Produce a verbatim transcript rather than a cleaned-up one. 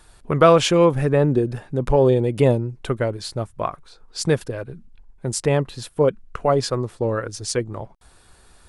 When Balashov had ended, Napoleon again took out his snuff-box, sniffed at it, and stamped his foot twice on the floor as a signal.